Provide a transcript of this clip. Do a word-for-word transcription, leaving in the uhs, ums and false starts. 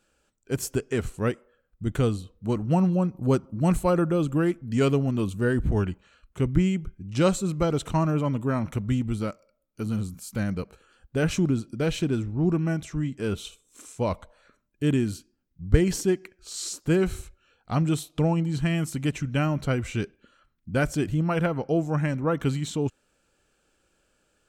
It's the if, right? Because what one one what one fighter does great, the other one does very poorly. Khabib, just as bad as Conor is on the ground, Khabib is at is in his stand up. That shoot is that shit is rudimentary as fuck. It is basic, stiff. I'm just throwing these hands to get you down type shit. That's it. He might have an overhand right because he's so